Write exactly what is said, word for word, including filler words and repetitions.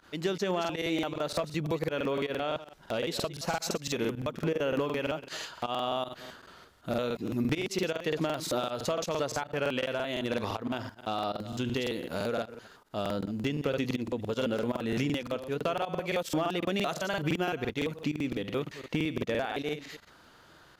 इन्जेल चाहिँ उहाँले यहाँबाट सब्जी बोकेर लगेर है सब्जी सागसब्जीहरू बटुलेर लगेर बेचेर त्यसमा सरसौदा साटेर ल्याएर यहाँनिर घरमा जुन चाहिँ एउटा दिन प्रतिदिनको भोजनहरू उहाँले लिने गर्थ्यो। तर अब के गर्छ उहाँले पनि अचानक बिमार भेट्यो, टिबी भेट्यो। टिबी भेटेर अहिले